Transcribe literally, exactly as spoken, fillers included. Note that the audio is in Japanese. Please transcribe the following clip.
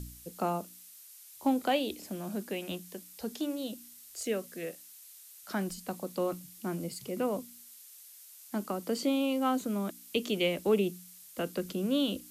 とか、今回その福井に行った時に強く感じたことなんですけど、なんか私がその駅で降りた時に